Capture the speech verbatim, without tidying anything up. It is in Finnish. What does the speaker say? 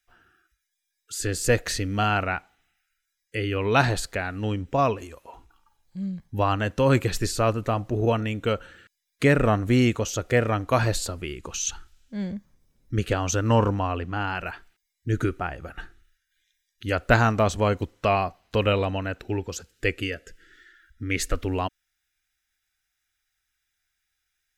se seksin määrä ei ole läheskään noin paljon, mm. vaan että oikeasti saatetaan puhua niinkö kerran viikossa, kerran kahdessa viikossa, mm. mikä on se normaali määrä nykypäivänä. Ja tähän taas vaikuttaa todella monet ulkoiset tekijät, mistä tullaan